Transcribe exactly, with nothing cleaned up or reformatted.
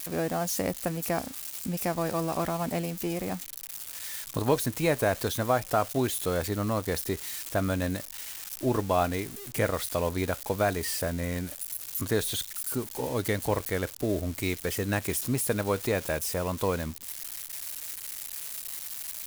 arvioidaan se, että mikä, mikä voi olla oravan elinpiiriä. Mutta voiko ne tietää, että jos ne vaihtaa puistoa ja siinä on oikeasti tämmöinen urbaani kerrostaloviidakko välissä, niin tietysti jos oikein korkealle puuhun kiipeisi ja näkisi, mistä ne voi tietää, että siellä on toinen?